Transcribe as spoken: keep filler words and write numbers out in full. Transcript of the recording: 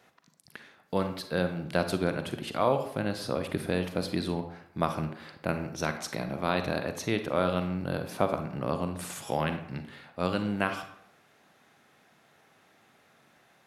Und ähm, dazu gehört natürlich auch, wenn es euch gefällt, was wir so machen, dann sagt es gerne weiter. Erzählt euren äh, Verwandten, euren Freunden, euren Nachbarn,